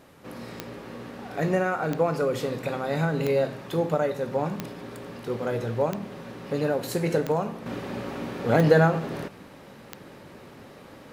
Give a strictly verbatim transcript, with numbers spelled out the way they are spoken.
عندنا البونز اول شيء نتكلم عليها اللي هي تو بارايتال بون تو بارايتال بون عندنا اوكسيبيتال بون وعندنا